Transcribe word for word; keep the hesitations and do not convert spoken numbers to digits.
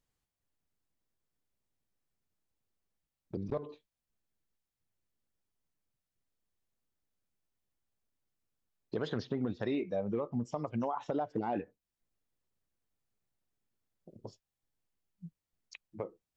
بالظبط. يا باشا مش نجم الفريق ده دلوقتي متصنف ان هو احسن لاعب في العالم. بس- ب-